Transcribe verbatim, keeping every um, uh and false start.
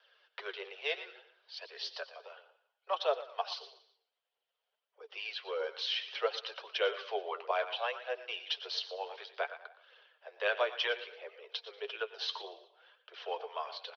Good in him, said his stepmother, not a muscle. With these words, she thrust little Joe forward by applying her knee to the small of his back, and thereby jerking him into the middle of the school before the master.